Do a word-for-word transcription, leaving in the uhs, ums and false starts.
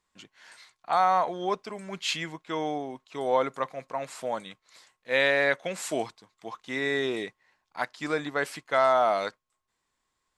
Ah, o outro motivo que eu, que eu olho para comprar um fone é conforto, porque aquilo ali vai ficar